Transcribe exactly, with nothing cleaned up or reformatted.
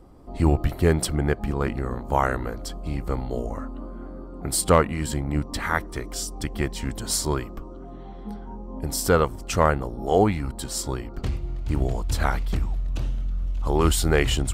He will begin to manipulate your environment even more and start using new tactics to get you to sleep. Instead of trying to lull you to sleep, he will attack you. Hallucinations